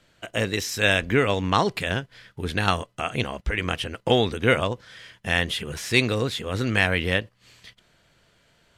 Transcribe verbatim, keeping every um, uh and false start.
uh, this uh, girl, Malka, who's now, uh, you know, pretty much an older girl, and she was single. She wasn't married yet.